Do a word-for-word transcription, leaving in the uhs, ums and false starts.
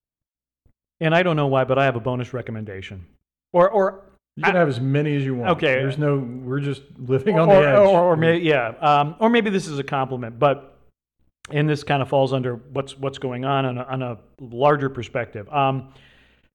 And I don't know why, but I have a bonus recommendation. Or, or you can I, have as many as you want. Okay. There's no, we're just living or, on the or, edge. Or, or maybe, yeah. Um, or maybe this is a compliment, but, and this kind of falls under what's what's going on on a, on a larger perspective. Um,